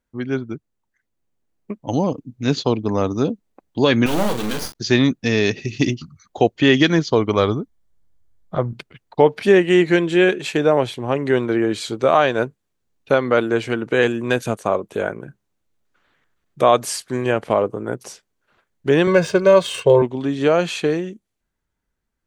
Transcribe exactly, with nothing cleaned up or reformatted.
Bilirdi. Ama ne sorgulardı? Ulan emin olamadım ya. Senin e, kopya Ege ne sorgulardı? Abi, kopya Ege ilk önce şeyden başlayayım. Hangi yönleri geliştirdi? Aynen. Tembelliğe şöyle bir el net atardı yani. Daha disiplinli yapardı net. Benim mesela sorgulayacağı şey